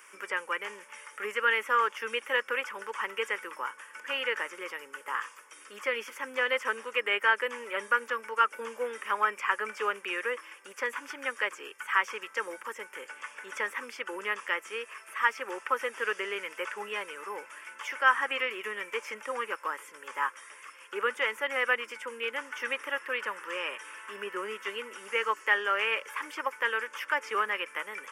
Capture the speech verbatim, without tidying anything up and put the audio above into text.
부 장관은 브리즈번에서 주미 테러토리 정부 관계자들과 회의를 가질 예정입니다. 이천이십삼 년에 전국의 내각은 연방정부가 공공병원 자금 지원 비율을 이천삼십 년까지 사십이 점 오 퍼센트, 이천삼십오 년까지 사십오 퍼센트로 늘리는 데 동의한 이후로 추가 합의를 이루는 데 진통을 겪어왔습니다. 이번 주 앤서니 알바니지 총리는 주미 테러토리 정부에 이미 논의 중인 이백억 달러에 삼십억 달러를 추가 지원하겠다는